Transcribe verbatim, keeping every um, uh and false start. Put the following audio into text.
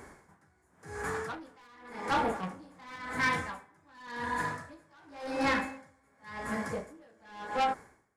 cổng guitar này có một cổng guitar, hai cổng uh, chiếc có dây nha, và mình chỉnh được uh,